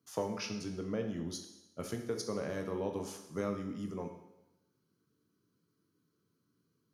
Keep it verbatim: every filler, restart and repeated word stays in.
functions in the menus, I think that's going to add a lot of value even on